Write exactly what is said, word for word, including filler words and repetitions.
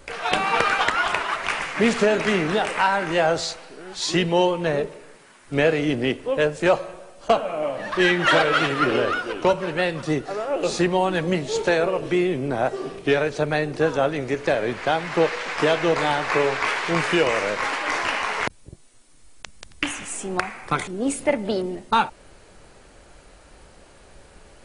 mister Bean alias Simone Merini. Eh, incredibile. Complimenti Simone mister Bean, direttamente dall'Inghilterra. Intanto ti ha donato un fiore. mister Bean. Ah.